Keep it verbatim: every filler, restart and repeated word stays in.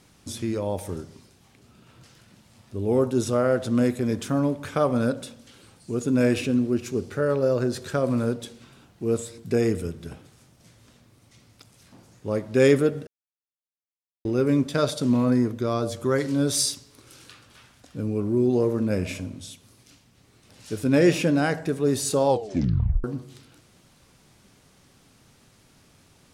He offered. The Lord desired to make an eternal covenant with a nation which would parallel his covenant with David. Like David, a living testimony of God's greatness, and would rule over nations. If the nation actively sought the Lord,